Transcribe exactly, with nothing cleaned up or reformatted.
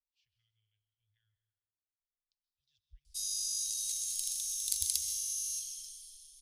Chicago and O'Hare. He just brings